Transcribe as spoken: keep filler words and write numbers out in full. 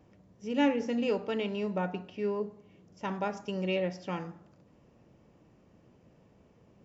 Zillah recently opened a new Barbecue Sambal Sting Ray restaurant